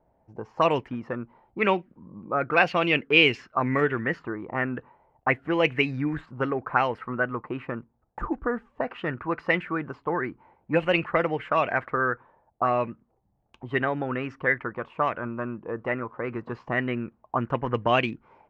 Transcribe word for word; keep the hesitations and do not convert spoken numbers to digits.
the subtleties, and you know, uh, Glass Onion is a murder mystery, and I feel like they use the locales from that location to perfection to accentuate the story. You have that incredible shot after um, Janelle Monáe's character gets shot, and then uh, Daniel Craig is just standing on top of the body,